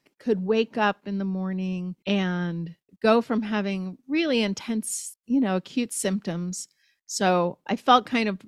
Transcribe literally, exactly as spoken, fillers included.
could wake up in the morning and go from having really intense, you know, acute symptoms. So I felt kind of